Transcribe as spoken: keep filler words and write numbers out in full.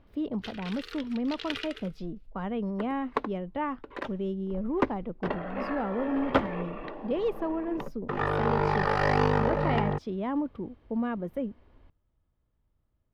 fi in faɗa musu maimakon kai ka je. Ƙwaron ya yarda kurege ya ruga da gudu zuwa wurin mutane. Da ya isa wurinsu sai ya ce, wata ya ce ya mutu kuma ba zai